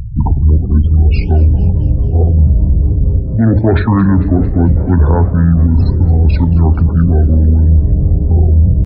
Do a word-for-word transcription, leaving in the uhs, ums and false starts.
A little frustrated, but, but, but happy with uh, certainly our compete level and